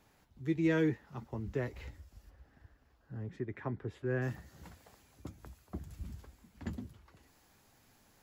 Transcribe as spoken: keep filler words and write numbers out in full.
video up on deck. Uh, you can see the compass there.